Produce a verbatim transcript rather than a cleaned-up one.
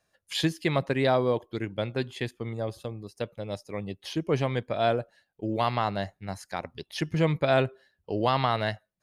Wszystkie materiały, o których będę dzisiaj wspominał, są dostępne na stronie trzy poziomy kropka p l łamane na skarby. trzy poziomy kropka p l łamane